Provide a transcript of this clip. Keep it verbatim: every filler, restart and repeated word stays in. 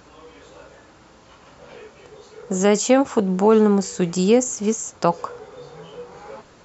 зачем футбольному судье свисток